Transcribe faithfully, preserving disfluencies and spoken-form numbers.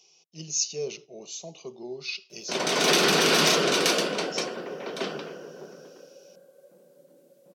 Il siège au centre-gauche et